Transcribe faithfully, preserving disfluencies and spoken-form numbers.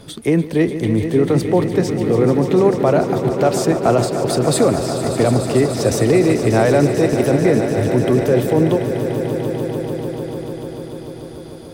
entre el Ministerio de Transportes y el órgano controlador para ajustarse a las observaciones. Esperamos que se acelere en adelante y también, desde el punto de vista del fondo,